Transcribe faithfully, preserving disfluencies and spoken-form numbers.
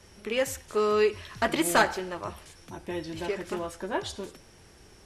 Блеск отрицательного. Вот. Опять же, эффекта. Да, хотела сказать, что